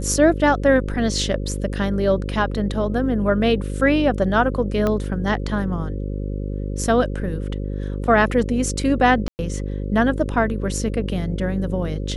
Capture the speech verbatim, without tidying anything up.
served out their apprenticeships, the kindly old captain told them, and were made free of the nautical guild from that time on. So it proved, for after these two bad days, none of the party were sick again during the voyage.